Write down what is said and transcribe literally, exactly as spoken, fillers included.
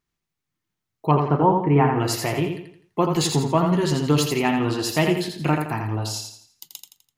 Qualsevol triangle esfèric pot descompondre's en dos triangles esfèrics rectangles.